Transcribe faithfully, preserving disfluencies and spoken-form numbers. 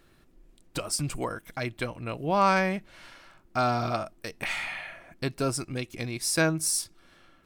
doesn't work. I don't know why. Uh, it, it doesn't make any sense.